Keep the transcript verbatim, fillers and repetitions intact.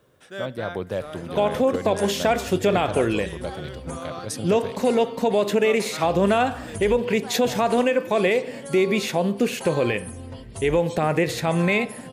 কঠোর তপস্যার সূচনা করলেন। লক্ষ লক্ষ বছরের সাধনা এবং কৃচ্ছ সাধনের ফলে দেবী সন্তুষ্ট হলেন এবং তাঁদের সামনে